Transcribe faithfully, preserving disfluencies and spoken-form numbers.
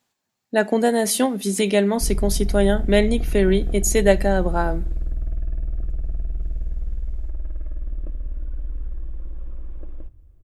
La condamnation vise également ses concitoyens Melnik Ferry et Tzedaka Abraham.